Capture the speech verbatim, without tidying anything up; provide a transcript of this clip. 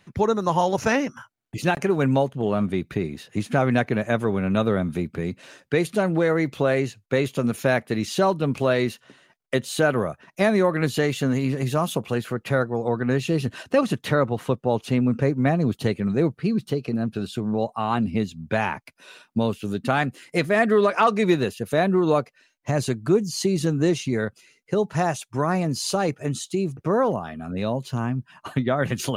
put him in the Hall of Fame. He's not going to win multiple M V Ps. He's probably not going to ever win another M V P based on where he plays, based on the fact that he seldom plays, et cetera. And the organization, he, he's also plays for a terrible organization. That was a terrible football team when Peyton Manning was taking them. They were, he was taking them to the Super Bowl on his back most of the time. If Andrew Luck, I'll give you this. If Andrew Luck has a good season this year, he'll pass Brian Sipe and Steve Berline on the all-time yardage